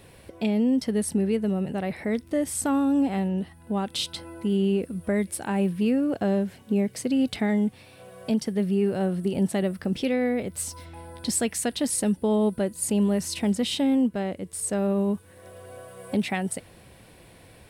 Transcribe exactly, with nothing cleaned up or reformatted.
into this movie the moment that I heard this song and watched the bird's eye view of New York City turn into the view of the inside of a computer. It's just like such a simple but seamless transition, but it's so entrancing.